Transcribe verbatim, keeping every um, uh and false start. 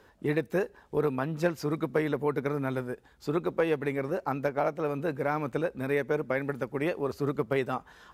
எடுத்து ஒரு மஞ்சள் சுருக்கு பையில் போட்டுக்கிறது நல்லது. சுருக்கு பை அப்படிங்கிறது அந்த காலத்தில் வந்து கிராமத்தில் நிறைய பேர் பயன்படுத்தக்கூடிய ஒரு சுருக்கு பை தான்.